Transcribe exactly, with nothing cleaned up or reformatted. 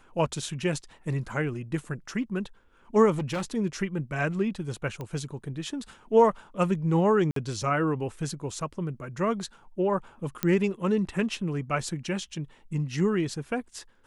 ought to suggest an entirely different treatment, or of adjusting the treatment badly to the special physical conditions, or of ignoring the desirable physical supplement by drugs, or of creating unintentionally by suggestion injurious effects,